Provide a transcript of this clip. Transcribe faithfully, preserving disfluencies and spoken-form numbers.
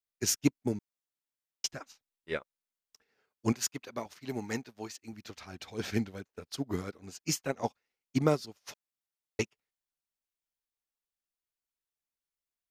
es gibt Momente, wo ich das. Ja. Und es gibt aber auch viele Momente, wo ich es irgendwie total toll finde, weil es dazugehört. Und es ist dann auch immer so weg.